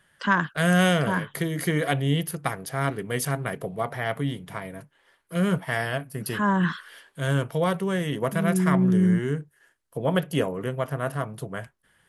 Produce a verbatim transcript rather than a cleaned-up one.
ค่ะอ่าค่ะคือคืออันนี้ต่างชาติหรือไม่ชาติไหนผมว่าแพ้ผู้หญิงไทยนะเออแพ้จริงค่ะๆเออเพราะว่าด้วยวัฒอืนธรรมหรือมผมว่ามันเกี่ยวเรื่องวัฒนธรรมถูกไหม